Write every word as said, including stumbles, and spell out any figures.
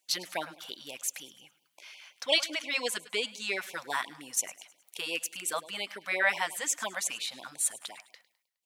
from K E X P. twenty twenty-three was a big year for Latin music. K E X P's Albina Cabrera has this conversation on the subject.